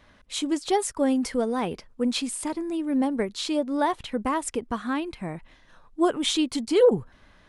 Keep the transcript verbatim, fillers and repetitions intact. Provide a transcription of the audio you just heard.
She was just going to alight when she suddenly remembered she had left her basket behind her. What was she to do?